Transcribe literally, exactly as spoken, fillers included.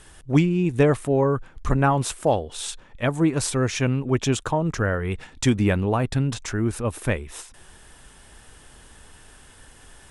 We, therefore, pronounce false every assertion which is contrary to the enlightened truth of faith.